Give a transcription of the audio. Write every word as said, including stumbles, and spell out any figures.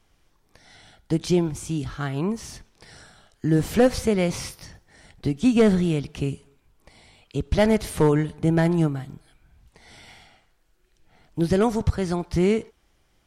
de James C. Hines, Le fleuve céleste de Guy Gavrielke et Planetfall d'Emma Newman. Nous allons vous présenter